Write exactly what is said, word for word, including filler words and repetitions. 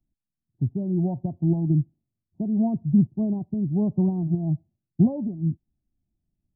He said he walked up to Logan, said he wants you to explain how things work around here. Logan